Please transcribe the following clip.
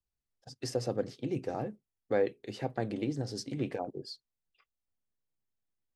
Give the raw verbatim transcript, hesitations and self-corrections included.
Das, ist das aber nicht illegal? Weil ich habe mal gelesen, dass es illegal ist.